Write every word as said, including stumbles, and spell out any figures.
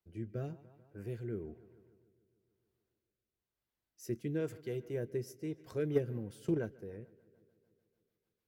Du bas vers le haut. C'est une œuvre qui a été attestée premièrement sous la terre,